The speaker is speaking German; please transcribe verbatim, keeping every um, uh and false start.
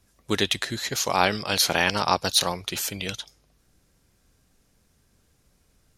wurde die Küche vor allem als reiner Arbeitsraum definiert.